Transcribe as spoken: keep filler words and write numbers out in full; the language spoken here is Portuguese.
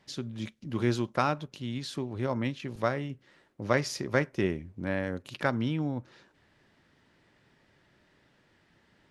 isso de- do resultado que isso realmente vai, vai ser, vai ter, né? Que caminho